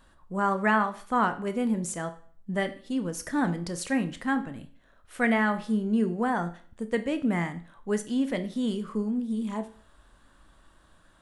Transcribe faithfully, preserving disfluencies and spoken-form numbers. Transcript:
while Ralph thought within himself that he was come into strange company, for now he knew well that the big man was even he whom he had